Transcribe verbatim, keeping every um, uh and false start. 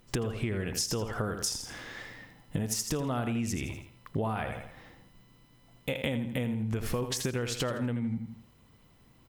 still here and it still hurts. And it's still not easy. Why? And and the folks that are starting to